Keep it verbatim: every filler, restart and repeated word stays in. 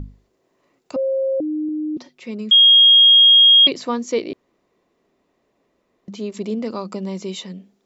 training. It's one said within the organization.